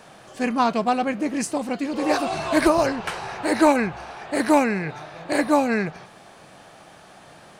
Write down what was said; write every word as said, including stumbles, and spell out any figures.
Fermato, palla per De Cristofaro, tiro deviato, e gol, e gol, e gol, e gol.